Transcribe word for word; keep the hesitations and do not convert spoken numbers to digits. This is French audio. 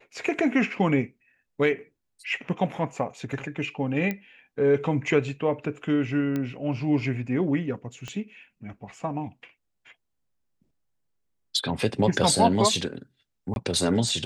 C'est quelqu'un que je connais. Oui, je peux comprendre ça. C'est quelqu'un que je connais. Euh, comme tu as dit, toi, peut-être que je, je- on joue aux jeux vidéo. Oui, il n'y a pas de souci. Mais à part ça, non. Parce qu'en fait, moi, Qu'est-ce que t'en penses, personnellement, si toi? je, moi, personnellement, si je